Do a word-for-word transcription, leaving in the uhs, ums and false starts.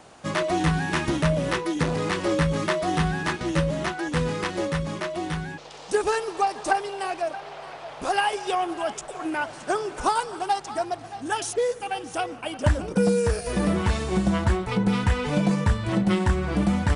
ድፍን ጎጃም ይናገር በላይ የወንዶች ቁና እንኳን ለነጭ ገመድ ለሺ ጠመንጃም አይደለም